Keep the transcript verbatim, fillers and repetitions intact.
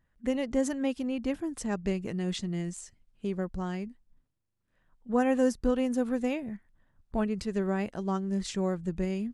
"Then it doesn't make any difference how big an ocean is," he replied. "What are those buildings over there?" pointing to the right along the shore of the bay.